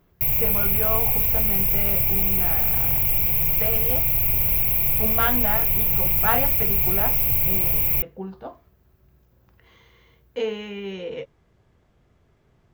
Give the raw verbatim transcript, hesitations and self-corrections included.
se volvió justamente una serie, un manga y con varias películas eh, de culto. Eh,